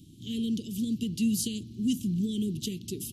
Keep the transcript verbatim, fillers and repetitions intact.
island of Lampedusa with one objective: